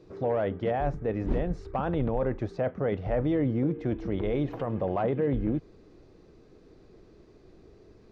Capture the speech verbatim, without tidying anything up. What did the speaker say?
fluoride gas that is then spun in order to separate heavier U two three H from the lighter U.